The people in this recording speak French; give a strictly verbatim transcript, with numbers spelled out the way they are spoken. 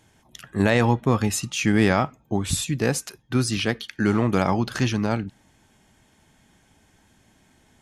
L'aéroport est situé à au sud-est d'Osijek, le long de la route régionale